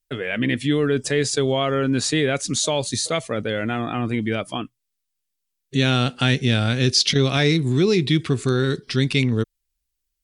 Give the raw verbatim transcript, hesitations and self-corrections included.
of it. I mean, if you were to taste the water in the sea, that's some salty stuff right there. And I don't, I don't think it'd be that fun. Yeah, I, yeah, it's true. I really do prefer drinking